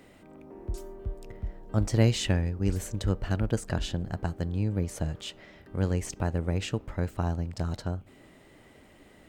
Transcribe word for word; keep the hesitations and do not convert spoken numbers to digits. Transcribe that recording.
On today's show, we listen to a panel discussion about the new research released by the Racial Profiling Data.